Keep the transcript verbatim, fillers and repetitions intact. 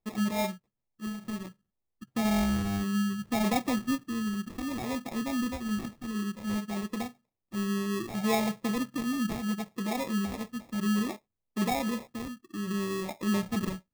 الأمراض وهكذا. فده تجهيز الامتحان الأول تقريبا بيبقى من أسهل الامتحانات. بعد كده هي الاختبار الثاني ده بيبقى اختبار المعرفة السرية، وده بيحتاج إلى خبرة